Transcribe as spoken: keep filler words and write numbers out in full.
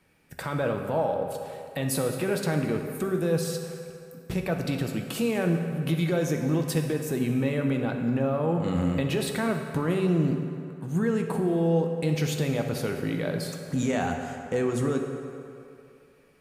the combat evolved. And so it's given us time to go through this, pick out the details we can, give you guys like little tidbits that you may or may not know, mm-hmm. and just kind of bring really cool, interesting episode for you guys. Yeah, it was really